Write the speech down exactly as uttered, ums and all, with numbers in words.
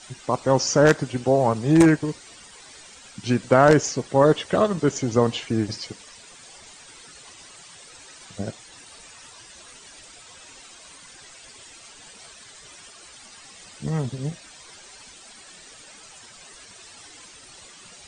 o papel certo de bom amigo, de dar esse suporte, que é uma decisão difícil. Né? Uhum.